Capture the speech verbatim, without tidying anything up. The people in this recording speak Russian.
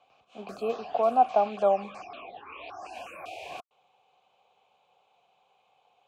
Где икона, там дом.